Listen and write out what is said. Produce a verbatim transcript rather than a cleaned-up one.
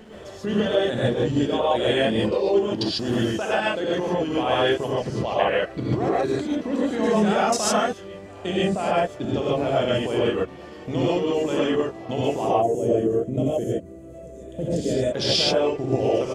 Freeman had defeated all and in Odin, which really sad they couldn't buy from a supplier. The bread is crispy on the outside, inside it doesn't have any flavor. No dough flavor, no flour flavor, nothing. It's a shell who holds